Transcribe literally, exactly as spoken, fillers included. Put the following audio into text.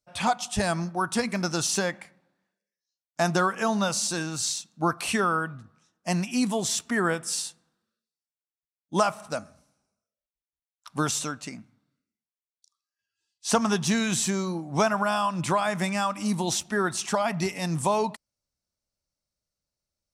touched him were taken to the sick, and their illnesses were cured, and evil spirits left them. Verse thirteen. Some of the Jews who went around driving out evil spirits tried to invoke